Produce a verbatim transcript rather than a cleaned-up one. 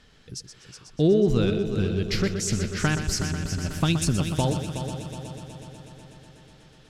All the, the, the tricks and the traps and, and the feints and the fault